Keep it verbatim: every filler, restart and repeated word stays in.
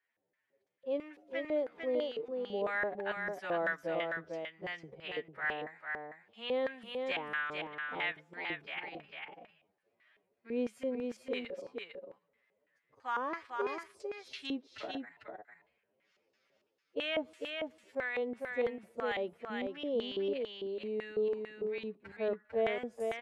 infinitely more absorbent than paper, hands down every day. Reason two, cloth is cheaper. If, if, for instance, like, like me, you repurpose